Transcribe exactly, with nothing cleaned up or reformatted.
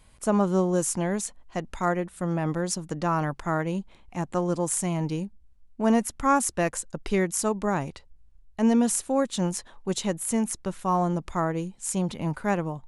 Some of the listeners had parted from members of the Donner Party at the Little Sandy, when its prospects appeared so bright, and the misfortunes which had since befallen the party seemed incredible.